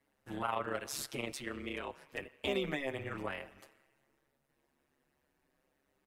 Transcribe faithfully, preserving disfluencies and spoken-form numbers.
louder at a scantier meal than any man in your land.